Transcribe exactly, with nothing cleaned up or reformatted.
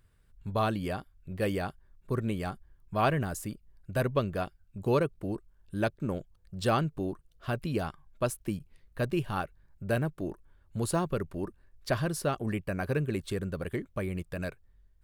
பாலியா, கயா, புர்னியா, வாரணாசி, தர்பங்கா, கோரக்பூர், லக்னோ, ஜான்பூர், ஹதியா, பஸ்தி, கதிஹார், தனபூர், முசாபர்பூர், சஹர்சா உள்ளிட்ட நகரங்களைச் சேர்ந்தவர்கள் பயணித்தனர்.